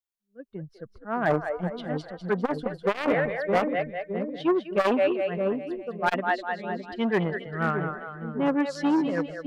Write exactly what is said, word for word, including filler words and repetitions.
Looked in surprise and changed, for this was very unexpected. She was gazing at my face with the light of a strange tenderness in her eyes, never seen there before.